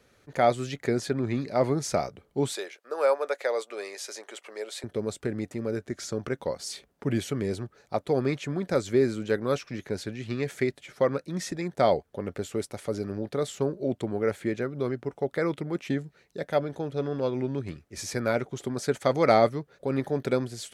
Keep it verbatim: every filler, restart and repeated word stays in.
em casos de câncer no rim avançado. Ou seja, não é uma daquelas doenças em que os primeiros sintomas permitem uma detecção precoce. Por isso mesmo, atualmente muitas vezes o diagnóstico de câncer de rim é feito de forma incidental, quando a pessoa está fazendo um ultrassom ou tomografia de abdômen por qualquer outro motivo e acaba encontrando um nódulo no rim. Esse cenário costuma ser favorável quando encontramos esses